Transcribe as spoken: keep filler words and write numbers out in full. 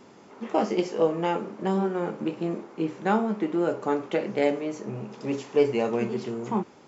because it's oh now now now begin if now want to do a contract there means um which place they are going to do